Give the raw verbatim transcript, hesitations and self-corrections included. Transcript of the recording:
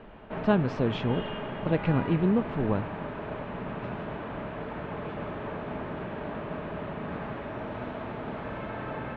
Time is so short that I cannot even look for one.